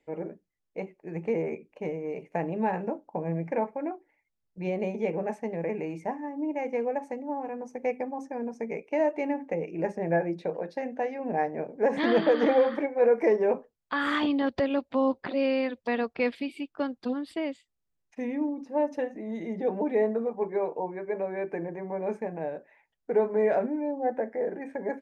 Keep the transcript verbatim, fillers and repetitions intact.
actor, este, de que, que está animando con el micrófono, viene y llega una señora y le dice, ay, mira, llegó la señora, no sé qué, qué emoción, no sé qué, ¿qué edad tiene usted? Y la señora ha dicho, ochenta y un años. La señora llegó primero que yo. Ay, no te lo puedo creer, pero qué físico entonces. Sí, muchachas, y, y yo muriéndome porque o- obvio que no voy a tener tiempo, no hacía nada. Pero me, a mí me da un ataque de risa en